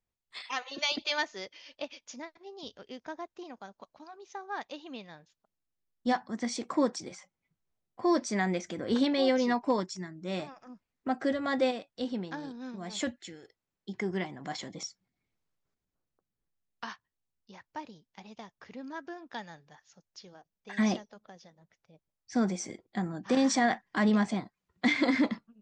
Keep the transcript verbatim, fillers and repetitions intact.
あ、みんな行ってます。え、ちなみに、う伺っていいのかなこ、このみさんは愛媛なんですか？いや、私、高知です。高知なんですけど、愛あ、媛寄りの高知。高知なんで、うんうん。まあ、車で愛媛うんにはしうんうん。ょっちゅう行くぐらいの場所です。あ、やっぱり、あれだ、車文化なんだ、そっちは。電はい。車とかじゃなくて。そうです。あの、電ああ、車ありません。うん